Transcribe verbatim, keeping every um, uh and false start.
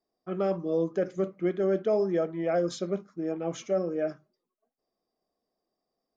Yn aml, dedfrydwyd yr oedolion i ailsefydlu yn Awstralia.